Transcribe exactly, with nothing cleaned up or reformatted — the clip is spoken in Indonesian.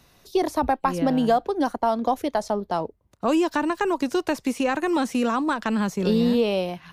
sampai pas iya. meninggal pun gak ketahuan COVID asal lu tahu. Oh iya, karena kan waktu itu tes P C R kan masih lama kan hasilnya. Iya.